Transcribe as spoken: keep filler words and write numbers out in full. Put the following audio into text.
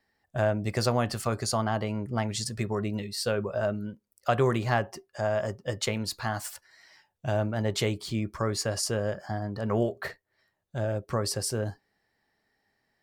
um, because I wanted to focus on adding languages that people already knew. So um, I'd already had uh, a, a James Path um, and a J Q processor and an Awk uh, processor.